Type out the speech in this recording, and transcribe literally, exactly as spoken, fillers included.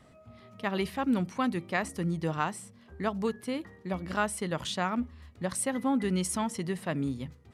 Car les femmes n'ont point de caste ni de race, leur beauté, leur grâce et leur charme, leur servant de naissance et de famille.